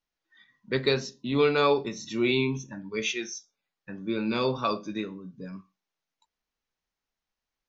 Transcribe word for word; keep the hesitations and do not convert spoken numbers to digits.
because you will know its dreams and wishes and will know how to deal with them.